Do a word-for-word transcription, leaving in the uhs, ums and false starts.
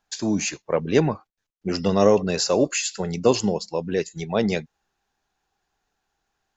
существующих проблемах международное сообщество не должно ослаблять внимание